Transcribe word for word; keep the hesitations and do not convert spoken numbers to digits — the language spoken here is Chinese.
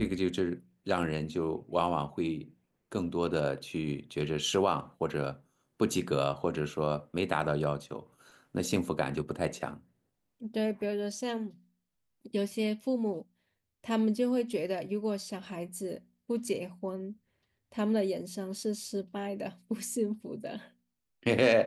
这个就是让人就往往会更多的去觉着失望，或者不及格，或者说没达到要求，那幸福感就不太强。对，比如说像有些父母，他们就会觉得，如果小孩子不结婚，他们的人生是失败的，不幸福的。